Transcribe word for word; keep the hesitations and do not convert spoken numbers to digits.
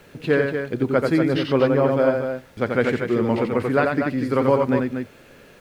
edukacyjne, szkoleniowe w zakresie może profilaktyki zdrowotnej.